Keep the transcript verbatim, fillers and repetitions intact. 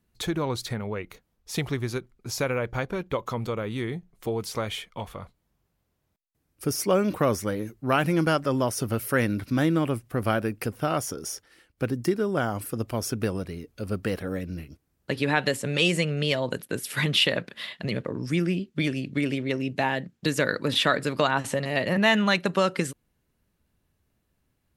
two dollars ten a week. Simply visit thesaturdaypaper.com.au forward slash offer. For Sloane Crosley, writing about the loss of a friend may not have provided catharsis, but it did allow for the possibility of a better ending. Like, you have this amazing meal that's this friendship, and then you have a really, really, really, really bad dessert with shards of glass in it. And then, like, the book is